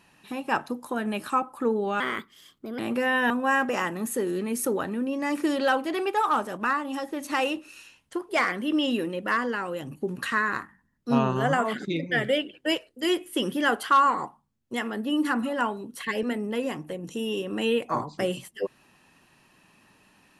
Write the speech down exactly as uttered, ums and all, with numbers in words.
ให้กับทุกคนในครอบครัวหรือไม่ก็ว่างๆไปอ่านหนังสือในสวนนู่นนี่นั่นคือเราจะได้ไม่ต้องออกจากบ้านนี่ค่ะคือใช้ทุกอย่างที่มีอยู่ในบ้านเราอย่างคุ้มค่าอือ๋อมแล้วเราโอเคทำขึ้นมาด้วยด้วยด้วยสิ่งที่เราชอบเนี่ยมันยิ่งทำให้เราใช้มันได้อย่างเต็มที่ไม่ออกไปโอเค